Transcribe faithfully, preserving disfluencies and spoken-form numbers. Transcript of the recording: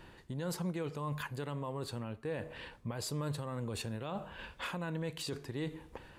이 년 삼 개월 동안 간절한 마음으로 전할 때 말씀만 전하는 것이 아니라 하나님의 기적들이